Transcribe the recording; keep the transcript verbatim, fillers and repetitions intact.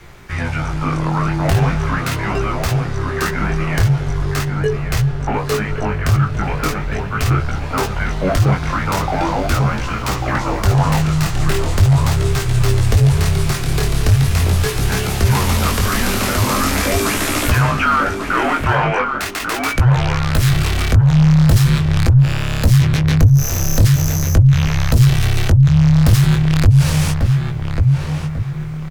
Engines uh, running one point three, fuel to one point three, trigger I D U. Velocity twenty-two hundred fifty-seven feet per second, altitude four point three nautical miles, downrange distance three nautical miles. Engines throwing up three engines now, one hundred four percent. Challenger, go with throttle up, go with throttle up.